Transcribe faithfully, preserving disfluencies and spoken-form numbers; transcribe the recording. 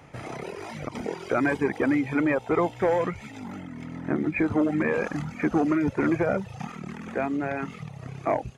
Den är cirka nio kilometer och tar tjugotvå minuter ungefär. Den, ja,